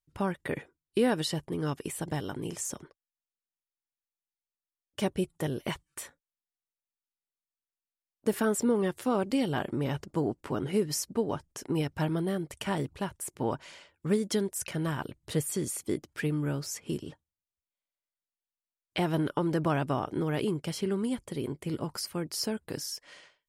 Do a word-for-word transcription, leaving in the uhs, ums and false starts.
Parker i översättning av Isabella Nilsson. Kapitel ett. Det fanns många fördelar med att bo på en husbåt med permanent kajplats på Regents kanal precis vid Primrose Hill. Även om det bara var några ynka kilometer in till Oxford Circus